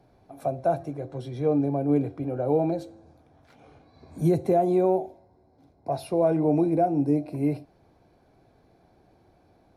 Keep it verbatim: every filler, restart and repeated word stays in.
fantástica exposición de Manuel Espínola Gómez. Y este año pasó algo muy grande, que es